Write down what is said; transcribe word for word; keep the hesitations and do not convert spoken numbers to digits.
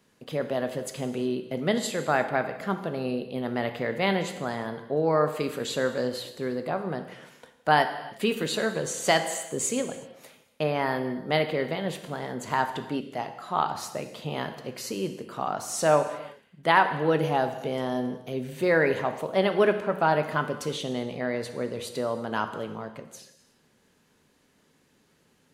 care benefits can be administered by a private company in a Medicare Advantage plan or fee-for-service through the government. But fee-for-service sets the ceiling, and Medicare Advantage plans have to beat that cost. They can't exceed the cost. So that would have been a very helpful, and it would have provided competition in areas where there's still monopoly markets.